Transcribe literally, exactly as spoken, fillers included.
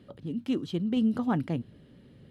những cựu chiến binh có hoàn cảnh